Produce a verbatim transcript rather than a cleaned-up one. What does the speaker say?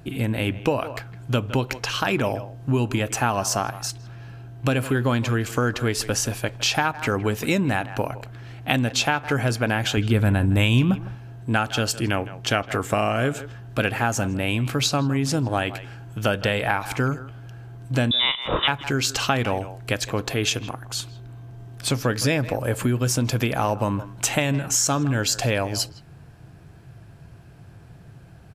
in a book, the book title will be italicized. But if we're going to refer to a specific chapter within that book, and the chapter has been actually given a name, not just, you know, chapter five, but it has a name for some reason, like The Day After, then the chapter's title gets quotation marks. So for example, if we listen to the album ten Sumner's Tales